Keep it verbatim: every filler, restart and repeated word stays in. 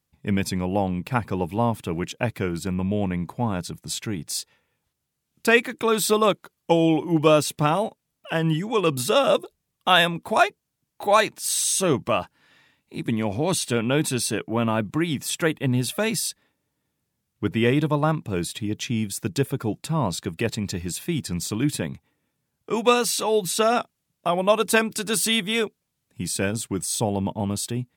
emitting a long cackle of laughter which echoes in the morning quiet of the streets. "Take a closer look, old Ubers pal, and you will observe I am quite, quite sober. Even your horse don't notice it when I breathe straight in his face." With the aid of a lamppost, he achieves the difficult task of getting to his feet and saluting. "Ubers, old sir, I will not attempt to deceive you," he says with solemn honesty.